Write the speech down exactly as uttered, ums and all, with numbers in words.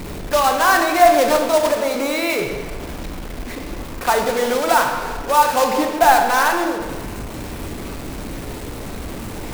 ก่อนหน้านี้เนี่ยเห็นทำตัวปกติดีใครจะไม่รู้ล่ะว่าเขาคิดแบบนั้น